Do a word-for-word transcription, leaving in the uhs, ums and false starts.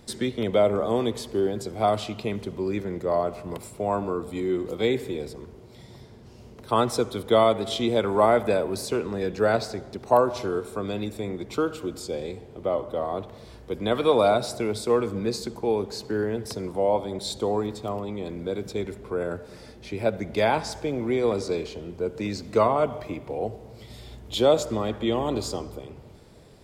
speaking about her own experience of how she came to believe in God from a former view of atheism. The concept of God that she had arrived at was certainly a drastic departure from anything the church would say about God, but nevertheless, through a sort of mystical experience involving storytelling and meditative prayer, she had the gasping realization that these God people just might be onto something.